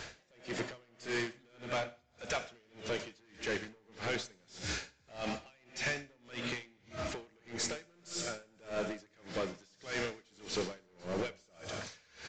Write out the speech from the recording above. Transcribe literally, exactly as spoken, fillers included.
Thank you for coming to learn about Adaptamine, and thank you to J P Morgan for hosting us. Um, I intend on making forward-looking statements, and uh, these are covered by the disclaimer, which is also available on our website.